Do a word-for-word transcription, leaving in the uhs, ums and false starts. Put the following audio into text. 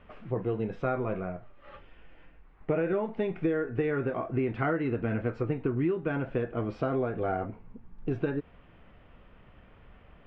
for building a satellite lab. But I don't think they're they are the the entirety of the benefits. I think the real benefit of a satellite lab is that